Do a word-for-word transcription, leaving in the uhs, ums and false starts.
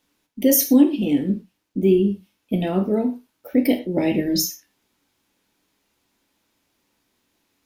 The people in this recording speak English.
This won him the inaugural Cricket Writers'